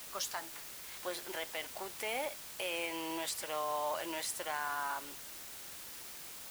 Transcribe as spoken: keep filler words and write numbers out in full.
constante. Pues repercute en, nuestro, en nuestra